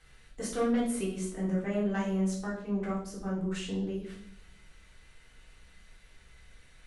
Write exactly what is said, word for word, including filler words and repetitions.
The storm had ceased, and the rain lay in sparkling drops upon bush and leaf.